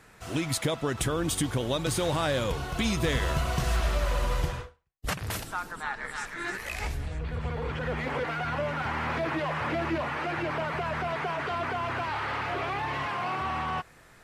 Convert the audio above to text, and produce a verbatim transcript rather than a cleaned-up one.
Leagues Cup returns to Columbus, Ohio. Be there. Soccer matters.